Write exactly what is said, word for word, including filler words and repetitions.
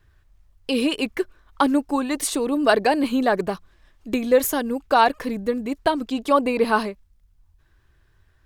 ਇਹ ਇੱਕ ਅਨੁਕੂਲਿਤ ਸ਼ੋਅਰੂਮ ਵਰਗਾ ਨਹੀਂ ਲੱਗਦਾ। ਡੀਲਰ ਸਾਨੂੰ ਕਾਰ ਖ਼ਰੀਦਣ ਦੀ ਧਮਕੀ ਕਿਉਂ ਦੇ ਰਿਹਾ ਹੈ?